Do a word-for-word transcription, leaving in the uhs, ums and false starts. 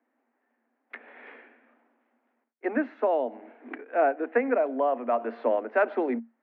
In this psalm, uh, the thing that I love about this psalm, it's absolutely